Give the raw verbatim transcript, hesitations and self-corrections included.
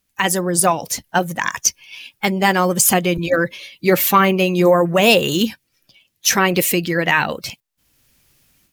as a result of that. And then all of a sudden you're, you're finding your way, trying to figure it out.